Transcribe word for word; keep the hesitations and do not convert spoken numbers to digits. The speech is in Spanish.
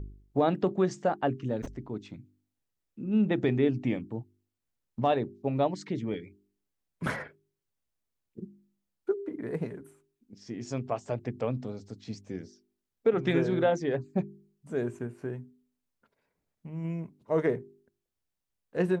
¿Cuánto cuesta alquilar este coche? Mm, depende del tiempo. Vale, pongamos que llueve. Estupidez. Sí, son bastante tontos estos chistes, pero tienen su Sí, gracia. sí, sí, sí. Mm, ok. Este